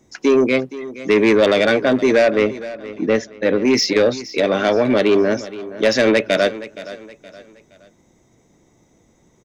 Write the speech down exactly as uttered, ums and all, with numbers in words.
extinguen debido a la gran cantidad de desperdicios y a las aguas marinas, ya sean de carácter